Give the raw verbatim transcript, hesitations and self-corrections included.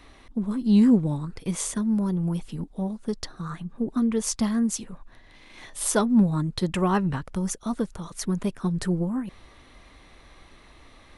What you want is someone with you all the time who understands you. Someone to drive back those other thoughts when they come to worry.